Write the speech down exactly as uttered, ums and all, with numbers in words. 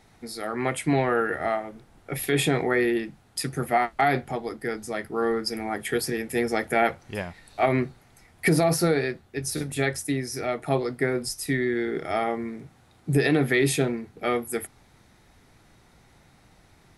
are a much more uh, efficient way to provide public goods like roads and electricity and things like that. Yeah. Um, because also it, it subjects these uh, public goods to um, the innovation of the